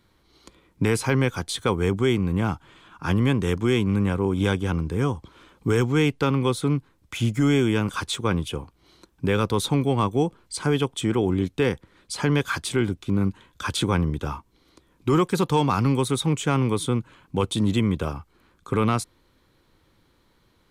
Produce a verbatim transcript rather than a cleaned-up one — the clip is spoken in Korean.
내 삶의 가치가 외부에 있느냐 아니면 내부에 있느냐로 이야기하는데요. 외부에 있다는 것은 비교에 의한 가치관이죠. 내가 더 성공하고 사회적 지위를 올릴 때 삶의 가치를 느끼는 가치관입니다. 노력해서 더 많은 것을 성취하는 것은 멋진 일입니다. 그러나